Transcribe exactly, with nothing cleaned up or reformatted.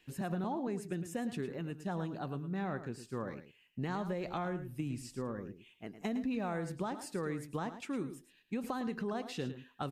haven't always been centered in the telling of America's story. Now they are the story. And N P R's Black Stories, Black Truth, you'll find a collection of